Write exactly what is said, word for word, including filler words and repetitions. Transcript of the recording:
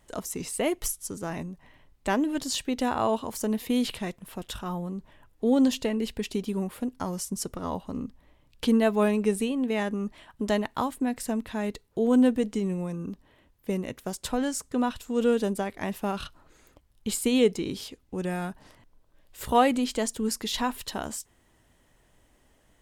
auf sich selbst zu sein, dann wird es später auch auf seine Fähigkeiten vertrauen, ohne ständig Bestätigung von außen zu brauchen. Kinder wollen gesehen werden und deine Aufmerksamkeit ohne Bedingungen. Wenn etwas Tolles gemacht wurde, dann sag einfach, ich sehe dich oder freu dich, dass du es geschafft hast.